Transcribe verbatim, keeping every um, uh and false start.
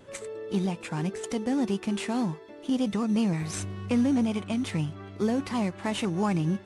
electronic stability control, heated door mirrors, illuminated entry, low tire pressure warning,